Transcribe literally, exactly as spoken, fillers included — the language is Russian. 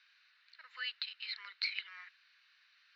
выйти из мультфильма